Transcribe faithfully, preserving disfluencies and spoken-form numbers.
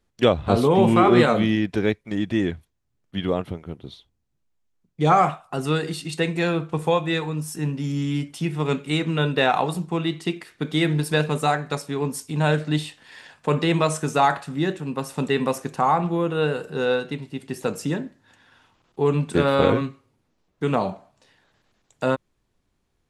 Ja, hast Hallo du Fabian. irgendwie direkt eine Idee, wie du anfangen könntest? Ja, also ich, ich denke, bevor wir uns in die tieferen Ebenen der Außenpolitik begeben, müssen wir erstmal sagen, dass wir uns inhaltlich von dem, was gesagt wird und was von dem, was getan wurde, äh, definitiv distanzieren. Auf Und jeden Fall. ähm, genau.